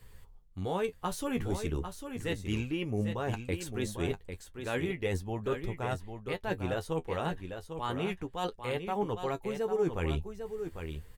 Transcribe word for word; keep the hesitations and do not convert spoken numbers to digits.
মই আচৰিত হৈছিলো যে দিল্লী-মুম্বাই এক্সপ্ৰেছৱে'ত গাড়ীৰ ডেশ্ববৰ্ডত থকা এটা গিলাচৰ পৰা পানীৰ টোপাল এটাও নপৰাকৈ যাবলৈ পাৰি।